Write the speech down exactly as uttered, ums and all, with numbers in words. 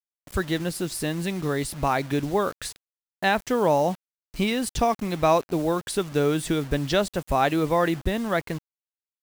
forgiveness of sins and grace by good works. After all, he is talking about the works of those who have been justified, who have already been reconciled